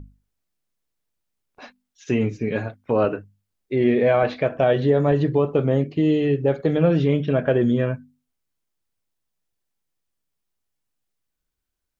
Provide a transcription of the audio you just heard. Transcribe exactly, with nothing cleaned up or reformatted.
Sim, sim, é foda. E eu acho que a tarde é mais de boa também, que deve ter menos gente na academia, né?